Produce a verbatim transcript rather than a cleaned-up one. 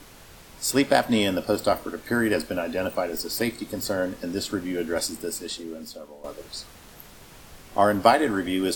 Sleep apnea in the postoperative period has been identified as a safety concern, and this review addresses this issue and several others. Our invited review is